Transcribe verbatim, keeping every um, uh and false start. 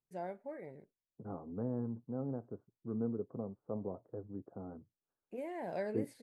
are important. Oh man, now I'm gonna have to remember to put on sunblock every time. Yeah, or at It, least